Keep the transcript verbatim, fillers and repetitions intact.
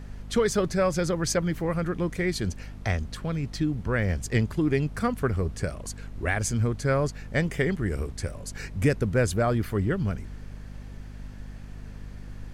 Choice Hotels has over seventy-four hundred locations and twenty-two brands, including Comfort Hotels, Radisson Hotels, and Cambria Hotels. Get the best value for your money.